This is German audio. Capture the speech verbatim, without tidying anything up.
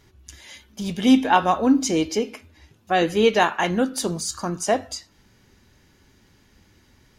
Die blieb aber untätig, weil weder ein Nutzungskonzept